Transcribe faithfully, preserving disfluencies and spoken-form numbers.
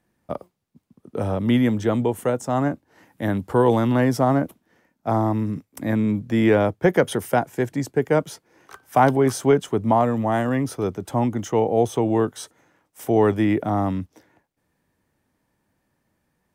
uh, uh, medium jumbo frets on it and pearl inlays on it. Um, and the uh, pickups are Fat fifties pickups, five-way switch with modern wiring so that the tone control also works for the um,